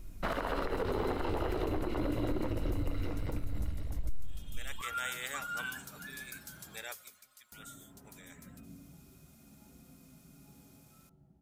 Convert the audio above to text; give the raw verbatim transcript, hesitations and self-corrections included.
मेरा कहना यह है, हम अभी मेरा फिफ्टी प्लस हो गया है।